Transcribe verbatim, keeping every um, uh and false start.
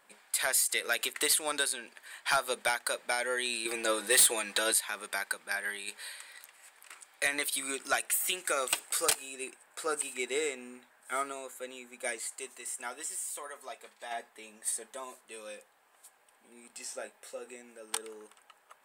test it. Like if this one doesn't have a backup battery, even though this one does have a backup battery, and if you like think of plugging it, plugging it in, I don't know if any of you guys did this. Now this is sort of like a bad thing, so don't do it. You just like plug in the little